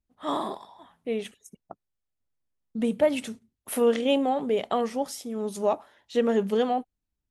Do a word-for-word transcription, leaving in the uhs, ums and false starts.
Oh, et je... Mais pas du tout. Faut vraiment, mais un jour, si on se voit, j'aimerais vraiment.